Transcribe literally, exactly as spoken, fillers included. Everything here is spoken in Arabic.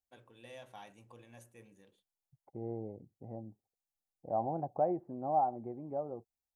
الكلية فعايزين كل الناس تنزل. اوكي فهمت. عموما كويس ان هو عم جايبين جودة